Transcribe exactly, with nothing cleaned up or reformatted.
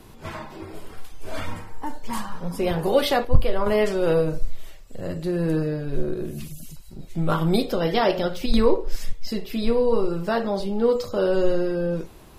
Hop là. Donc, c'est un gros chapeau qu'elle enlève euh, de du marmite, on va dire, avec un tuyau. Ce tuyau euh, va dans une autre euh,